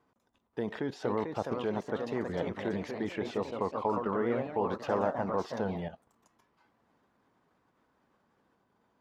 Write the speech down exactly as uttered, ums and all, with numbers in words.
They include several pathogenic bacteria, including species of Burkholderia, Bordetella, and Ralstonia.